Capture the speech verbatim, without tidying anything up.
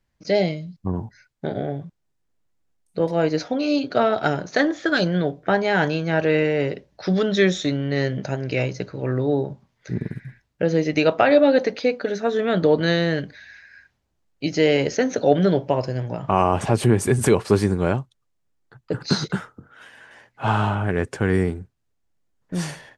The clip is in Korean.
이제, 어, 어, 어, 너가 이제 성의가, 아, 센스가 있는 오빠냐 아니냐를 구분 지을 수 있는 단계야, 이제 그걸로. 음, 그래서 이제 네가 파리바게뜨 케이크를 사주면 너는 이제 센스가 없는 오빠가 되는 거야. 아, 사주면 센스가 없어지는 거야? 그치? 아, 레터링. 응.